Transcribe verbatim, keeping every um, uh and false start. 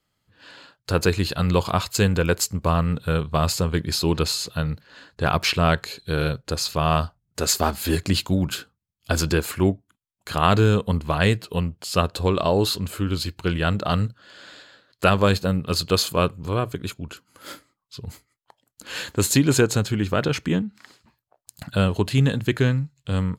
Tatsächlich an Loch achtzehn der letzten Bahn äh, war es dann wirklich so, dass ein der Abschlag, äh, das war das war wirklich gut. Also der flog gerade und weit und sah toll aus und fühlte sich brillant an. Da war ich dann, also das war war wirklich gut. So. Das Ziel ist jetzt natürlich weiterspielen, äh, Routine entwickeln, ähm,